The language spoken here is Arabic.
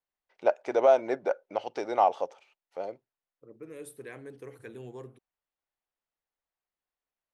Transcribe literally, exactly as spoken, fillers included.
لأ، كده بقى نبدأ نحُط إيدينا على الخطر، فاهم؟ ربنا يستر يا عم، أنت روح كلّمه برضه.